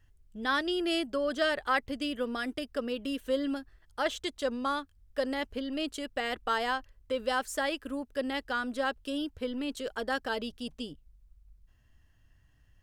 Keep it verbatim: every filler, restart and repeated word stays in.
नानी ने दो ज्हार अट्ठ दी रोमांटिक कामेडी फिल्म अष्टचम्मा कन्नै फिल्में च पैर पाया ते व्यावसायिक रूप कन्नै कामयाब केईं फिल्में च अदाकारी कीती।